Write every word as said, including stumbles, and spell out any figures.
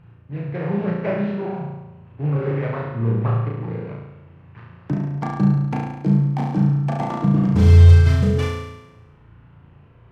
Mientras uno está vivo, uno debe amar lo más que pueda.